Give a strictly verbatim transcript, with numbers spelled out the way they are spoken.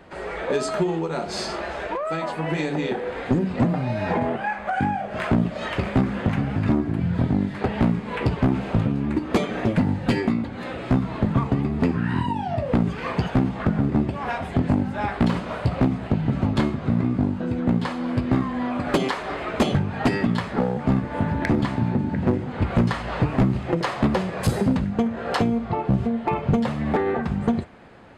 is cool with us. Thanks for being here.